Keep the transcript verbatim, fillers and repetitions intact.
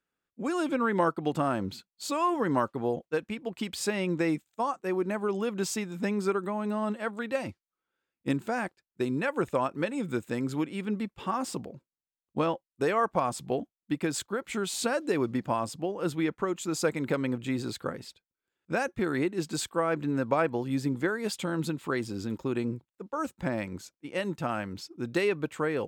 We live in remarkable times. So remarkable that people keep saying they thought they would never live to see the things that are going on every day. In fact, they never thought many of the things would even be possible. Well, they are possible because Scripture said they would be possible as we approach the second coming of Jesus Christ. That period is described in the Bible using various terms and phrases, including the birth pangs, the end times, the day of betrayal,